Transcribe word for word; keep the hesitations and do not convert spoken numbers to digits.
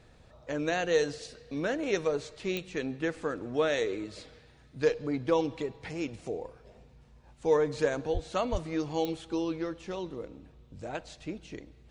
And that is, many of us teach in different ways that we don't get paid for. For example, some of you homeschool your children. That's teaching.